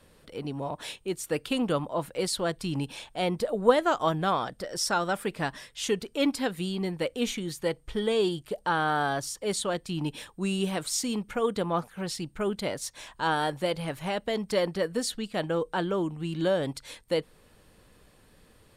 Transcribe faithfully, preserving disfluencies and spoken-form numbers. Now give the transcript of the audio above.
anymore. It's the Kingdom of Eswatini, and whether or not South Africa should intervene in the issues that plague uh, Eswatini. We have seen pro-democracy protests uh, that have happened, and uh, this week alone we learned that